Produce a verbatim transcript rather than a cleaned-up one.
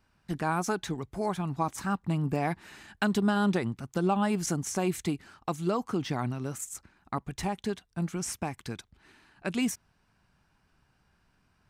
to Gaza to report on what's happening there and demanding that the lives and safety of local journalists are protected and respected. At least